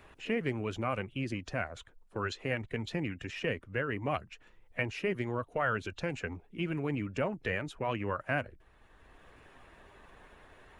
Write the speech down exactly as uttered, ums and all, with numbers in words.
Shaving was not an easy task, for his hand continued to shake very much, and shaving requires attention even when you don't dance while you are at it.